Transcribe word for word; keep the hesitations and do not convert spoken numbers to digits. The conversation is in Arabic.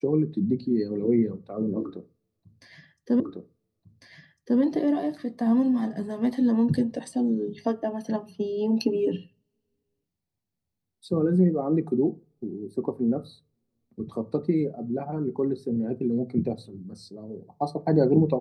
الشغل بتديكي أولوية وتعاون أكتر طب أكتر طب انت ايه رأيك في التعامل مع الأزمات اللي ممكن تحصل فجأة مثلا في يوم كبير؟ بس هو لازم يبقى عندك هدوء وثقة في النفس، وتخططي قبلها لكل السيناريوهات اللي ممكن تحصل، بس لو حصل حاجة غير متوقعة